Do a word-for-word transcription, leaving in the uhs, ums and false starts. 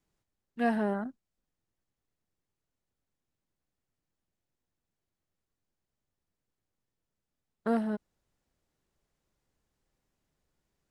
Aham. Aham.